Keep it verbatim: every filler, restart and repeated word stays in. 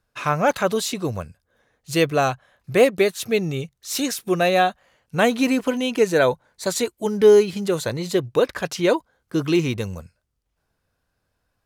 हांआ थाद'सिगौमोन जेब्ला बे बेट्समेननि सिक्स बुनाया नायगिरिफोरनि गेजेराव सासे उन्दै हिन्जावसानि जोबोद खाथियाव गोग्लैहैदोंमोन।